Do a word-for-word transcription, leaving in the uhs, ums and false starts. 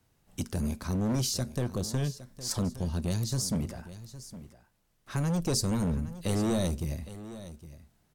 이 땅에 가뭄이 시작될 것을 선포하게 하셨습니다. 하나님께서는 엘리야에게